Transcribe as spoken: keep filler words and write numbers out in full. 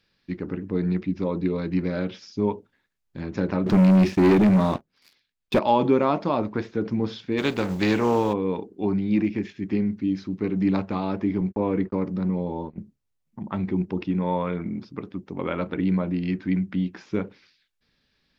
perché poi ogni episodio è diverso, eh, cioè tanto miniserie, ma cioè, ho adorato ha queste atmosfere davvero oniriche, questi tempi super dilatati che un po' ricordano anche un pochino, eh, soprattutto vabbè, la prima di Twin Peaks.